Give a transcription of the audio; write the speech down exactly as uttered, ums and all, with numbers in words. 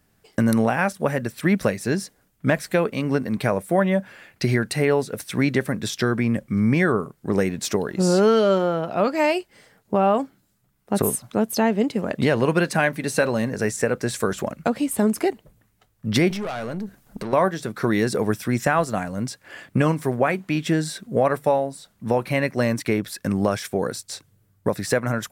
And then last, we'll head to three places, Mexico, England, and California, to hear tales of three different disturbing mirror-related stories. Ugh, okay. Well, let's so, let's dive into it. Yeah, a little bit of time for you to settle in as I set up this first one. Okay, sounds good. Jeju Island, the largest of Korea's over three thousand islands, known for white beaches, waterfalls, volcanic landscapes, and lush forests. Roughly seven hundred